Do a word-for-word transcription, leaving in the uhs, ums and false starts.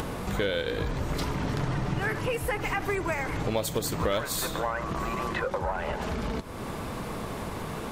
Okay. There are K-Sec everywhere. What am I supposed to press? Line leading to Orion.